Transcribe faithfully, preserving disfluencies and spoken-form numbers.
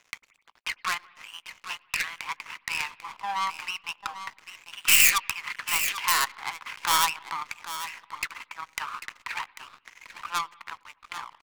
Frenzy, dread, and despair were all mingled. He shook his clenched hand at the sky above him, which was still dark and threatening, closed the window,